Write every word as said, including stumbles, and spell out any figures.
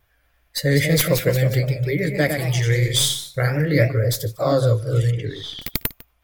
Solutions for preventing immediate back injuries primarily address the cause of those injuries.